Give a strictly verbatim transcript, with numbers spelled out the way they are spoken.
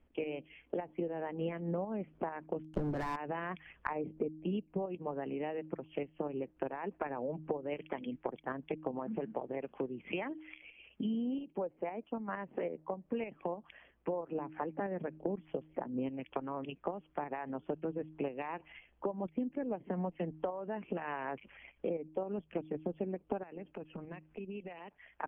que la ciudadanía no está acostumbrada a este tipo y modalidad de proceso electoral para un poder tan importante como es el Poder Judicial, y pues se ha hecho más eh, complejo por la falta de recursos también económicos para nosotros desplegar, como siempre lo hacemos en todas las eh, todos los procesos electorales, pues una actividad a